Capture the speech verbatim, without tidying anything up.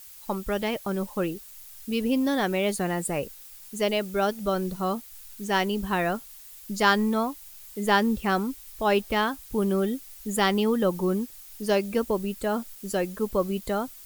সম্প্ৰদায় অনুসৰি বিভিন্ন নামেৰে জনা যায়, যেনে ব্ৰতবন্ধ, জানিভাৰহ, জান্য, জানধ্যাম, পইতা, পুনুল, জানেউ লগুন, যজ্ঞোপৱিতঃ, যজ্ঞোপৱিত